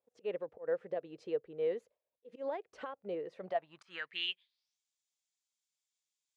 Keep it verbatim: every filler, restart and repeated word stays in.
investigative reporter for W T O P News. If you like top news from W T O P,